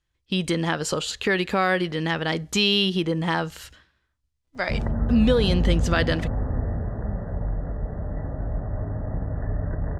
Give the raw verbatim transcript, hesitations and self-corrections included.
He didn't have a social security card. He didn't have an I D. He didn't have right. a million things of identification.